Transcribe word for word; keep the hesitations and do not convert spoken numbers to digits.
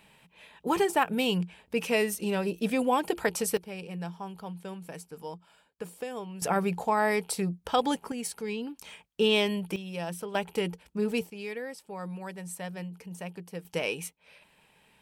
What does that mean? Because, you know, if you want to participate in the Hong Kong Film Festival, the films are required to publicly screen in the uh, selected movie theaters for more than seven consecutive days.